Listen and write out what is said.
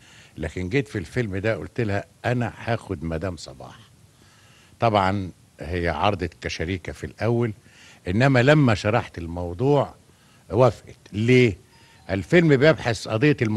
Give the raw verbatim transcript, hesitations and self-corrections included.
لكن جيت في الفيلم ده قلت لها انا هاخد مدام صباح. طبعا هي عرضت كشريكه في الاول، انما لما شرحت الموضوع وافقت. ليه؟ الفيلم بيبحث قضيه الم...